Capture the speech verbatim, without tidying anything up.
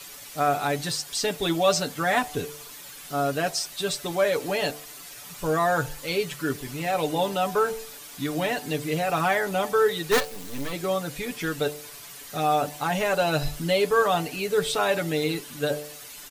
uh, I just simply wasn't drafted. Uh, that's just the way it went for our age group. If you had a low number, you went, and if you had a higher number, you didn't. You may go in the future, but uh, I had a neighbor on either side of me that